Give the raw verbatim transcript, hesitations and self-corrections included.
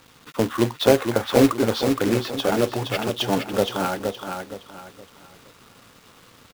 vom Flugzeug per Funk über Satellit zu einer Bootstation übertragen.